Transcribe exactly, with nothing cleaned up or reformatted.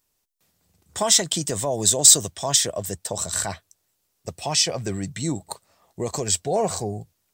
Parshat Ki Tavo is also the Parsha of the Tochacha, the Parsha of the rebuke, where HaKadosh Baruch Hu